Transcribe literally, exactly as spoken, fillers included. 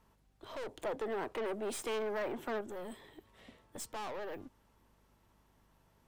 hope that they're not going to be standing right in front of the, the spot where the